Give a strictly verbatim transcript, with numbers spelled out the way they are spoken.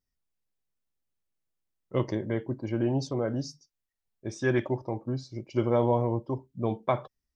Ok, ben écoute, je l'ai mis sur ma liste. Et si elle est courte en plus, je, je devrais avoir un retour dans pas